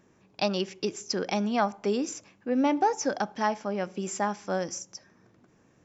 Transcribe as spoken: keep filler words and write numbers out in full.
And if it's to any of these, remember to apply for your visa first.